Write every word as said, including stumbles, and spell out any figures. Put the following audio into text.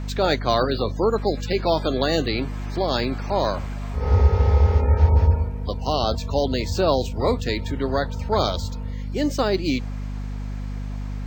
Skycar is a vertical takeoff and landing flying car. The pods, called nacelles, rotate to direct thrust. Inside each